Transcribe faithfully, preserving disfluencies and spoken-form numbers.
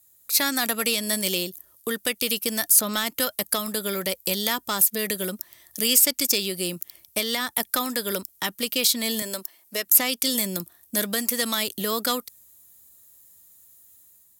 രക്ഷാനടപടി എന്ന നിലയിൽ ഉൾപ്പെട്ടിരിക്കുന്ന സൊമാറ്റോ അക്കൗണ്ടുകളുടെ എല്ലാ പാസ്വേഡുകളും റീസെറ്റ് ചെയ്യുകയും എല്ലാ അക്കൗണ്ടുകളും ആപ്ലിക്കേഷനിൽ നിന്നും വെബ്സൈറ്റിൽ നിന്നും നിർബന്ധിതമായി ലോഗൌട്ട്